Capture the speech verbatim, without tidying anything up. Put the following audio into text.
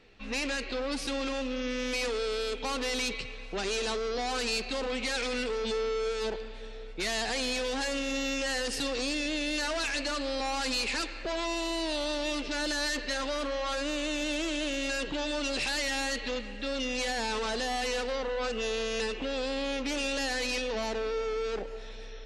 كذبت رسل من قبلك وإلى الله ترجع الأمور يا أيها الناس إن وعد الله حق فلا تغرنكم الحياة الدنيا ولا يغرنكم